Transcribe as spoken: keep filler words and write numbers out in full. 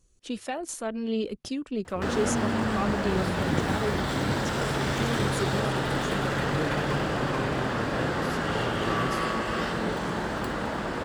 She felt suddenly acutely conscious of the poverty of her travel documents, including significant